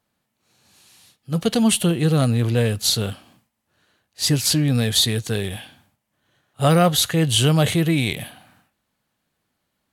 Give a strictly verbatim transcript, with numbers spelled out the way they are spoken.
Ну, потому что Иран является сердцевиной всей этой арабской джамахирии.